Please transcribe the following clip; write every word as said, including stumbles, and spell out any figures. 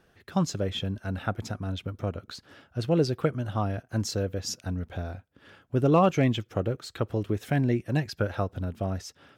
conservation and habitat management products, as well as equipment hire and service and repair. With a large range of products coupled with friendly and expert help and advice,